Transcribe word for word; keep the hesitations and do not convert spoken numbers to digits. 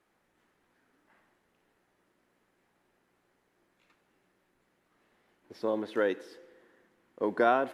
The psalmist writes, O God,